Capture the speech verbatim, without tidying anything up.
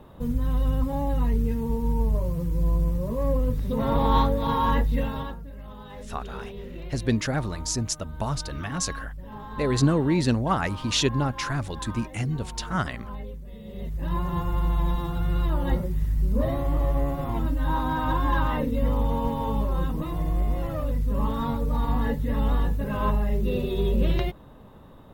Thought I, has been traveling since the Boston Massacre. There is no reason why he should not travel to the end of time.